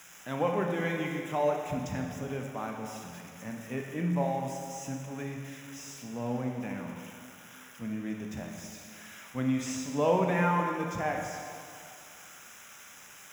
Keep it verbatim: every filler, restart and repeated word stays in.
And what we're doing, you could call it contemplative Bible study. And it involves simply slowing down when you read the text. When you slow down in the text,